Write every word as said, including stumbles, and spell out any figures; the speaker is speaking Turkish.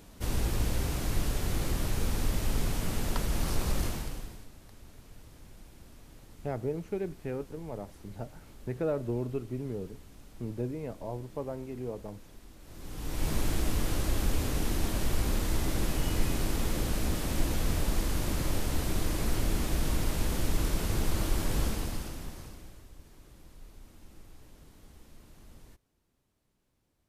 Ya benim şöyle bir teorim var aslında. Ne kadar doğrudur bilmiyorum. Şimdi dedin ya Avrupa'dan geliyor adam.